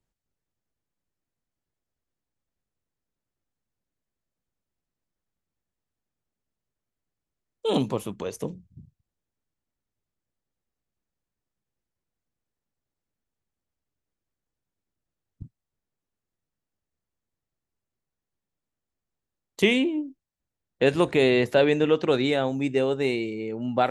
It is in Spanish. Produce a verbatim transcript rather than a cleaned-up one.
Mm, por supuesto. Sí, es lo que estaba viendo el otro día, un video de un